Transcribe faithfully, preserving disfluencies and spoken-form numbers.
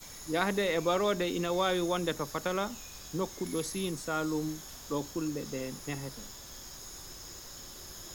yahde e barode ina wawi wonde to fatala nokkuɗo Siin Saalum ɗo kulle ɗe nehete